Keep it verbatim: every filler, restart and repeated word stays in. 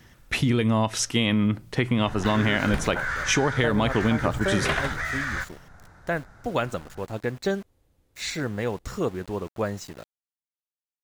peeling off skin, taking off his long hair, and it's like short hair Michael Wincott, which is. 但不管怎么说，它跟真是没有特别多的关系的。